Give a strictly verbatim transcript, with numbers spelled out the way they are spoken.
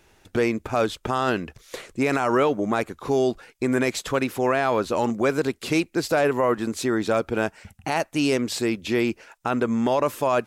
been postponed. The N R L will make a call in the next twenty-four hours on whether to keep the State of Origin Series opener at the M C G under modified